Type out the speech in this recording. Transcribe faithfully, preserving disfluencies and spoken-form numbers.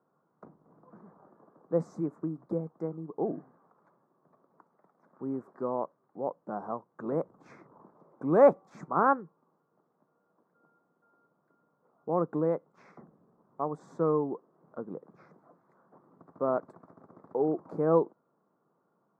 Let's see if we get any... Oh. We've got... What the hell? Glitch. Glitch, man! What a glitch. That was so a glitch. But... Oh, kill.